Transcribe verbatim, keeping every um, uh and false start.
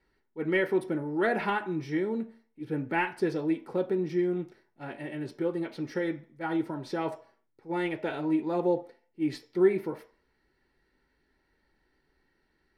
When Merrifield's been red hot in June, he's been back to his elite clip in June uh, and, and is building up some trade value for himself, playing at that elite level. He's three for